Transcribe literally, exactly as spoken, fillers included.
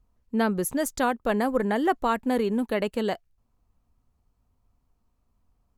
நான் business start பண்ண ஒரு நல்ல பார்ட்னர் இன்னும் கிடைக்கல.